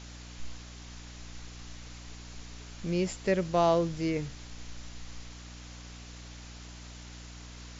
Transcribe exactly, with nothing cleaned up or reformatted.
мистер балди